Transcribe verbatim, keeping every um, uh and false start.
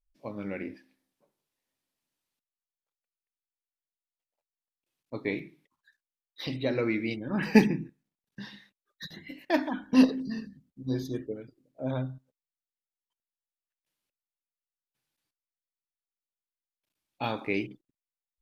¿O no lo harías? Ok, ya lo viví, ¿no? No es cierto. Ajá. Ah, ok.